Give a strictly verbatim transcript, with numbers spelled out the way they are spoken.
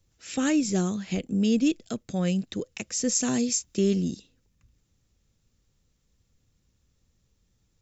Faisal had made it a point to exercise daily.